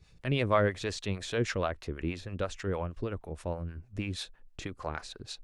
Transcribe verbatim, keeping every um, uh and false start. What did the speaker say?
Any of our existing social activities, industrial and political, fall in these two classes.